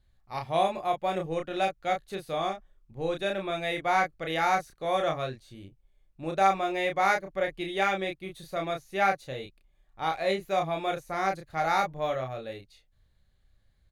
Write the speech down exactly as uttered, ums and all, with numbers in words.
आ हम अपन होटलक कक्षसँ भोजन मङयबाक प्रयास कऽ रहल छी मुदा मङयबाक प्रक्रियामे किछु समस्या छैक आ एहिसँ हमर साँझ खराब भऽ रहल अछि।